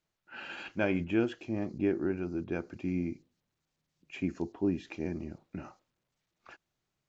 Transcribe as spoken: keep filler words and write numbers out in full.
Now, you just can't get rid of the deputy chief of police, can you? No.